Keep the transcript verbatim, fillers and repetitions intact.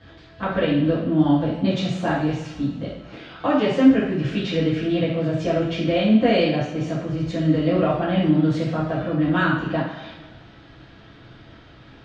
aprendo nuove necessarie sfide. Oggi è sempre più difficile definire cosa sia l'Occidente e la stessa posizione dell'Europa nel mondo si è fatta problematica.